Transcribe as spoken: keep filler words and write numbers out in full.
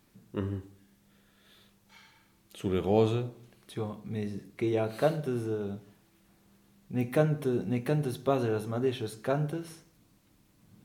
Mm-hmm. Sulle rose. Tu vois, mais que hi ha cantes... Uh, ne, canta, ne cantes pas les mateixes cantes